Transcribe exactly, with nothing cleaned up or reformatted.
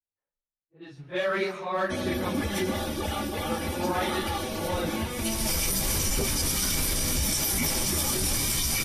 It is very hard to compute the brightest one.